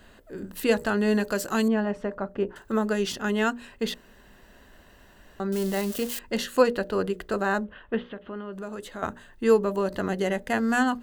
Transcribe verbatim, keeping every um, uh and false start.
fiatal nőnek az anyja leszek, aki maga is anya, és mindenki, és folytatódik tovább összefonódva, hogyha jóba voltam a gyerekemmel,